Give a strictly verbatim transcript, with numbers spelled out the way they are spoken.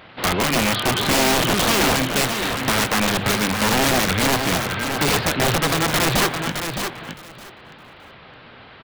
Bueno, nosotros posiblemente para cuando le presentó la emergencia, y esa, y esa persona apareció,